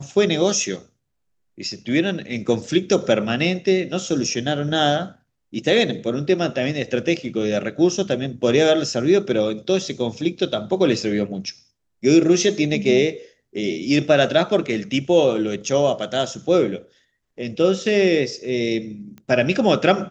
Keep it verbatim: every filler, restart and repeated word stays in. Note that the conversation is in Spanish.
fue negocio. Y se estuvieron en conflicto permanente, no solucionaron nada. Y está bien, por un tema también estratégico y de recursos, también podría haberle servido, pero en todo ese conflicto tampoco le sirvió mucho. Y hoy Rusia tiene que eh, ir para atrás porque el tipo lo echó a patada a su pueblo. Entonces, eh, para mí como Trump